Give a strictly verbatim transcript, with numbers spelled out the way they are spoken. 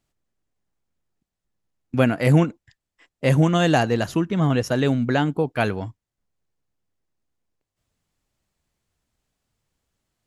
Bueno, es un, es uno de, la, de las últimas donde sale un blanco calvo.